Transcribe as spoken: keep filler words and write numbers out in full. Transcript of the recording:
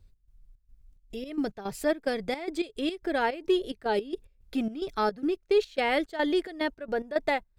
एह् मतासर करदा ऐ जे एह् कराए दी इकाई किन्नी आधुनिक ते शैल चाल्ली कन्नै प्रबंधत ऐ!